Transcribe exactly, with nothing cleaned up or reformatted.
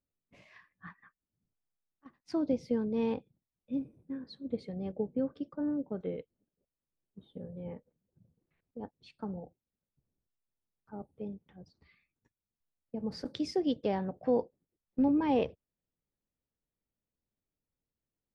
あ、あ、そうですよね。え、な、そうですよね。ご病気かなんかでですよね。いや、しかも、カーペンターズ。いや、もう好きすぎて、あの、こう、この前、